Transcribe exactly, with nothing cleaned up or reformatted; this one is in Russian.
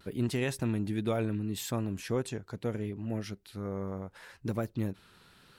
интересном индивидуальном инвестиционном счете, который может э, давать мне